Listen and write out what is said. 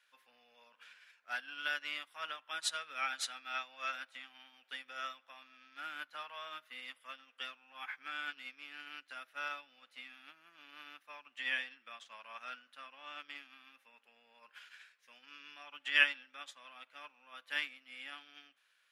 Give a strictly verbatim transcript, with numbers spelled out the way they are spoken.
الذي خلق سبع سماوات طباقا ما ترى في خلق الرحمن من تفاوت فارجع البصر هل ترى من فطور ثم ارجع البصر كرتين ينقلب